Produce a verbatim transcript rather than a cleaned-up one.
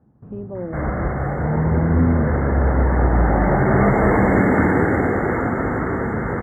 พี่โบ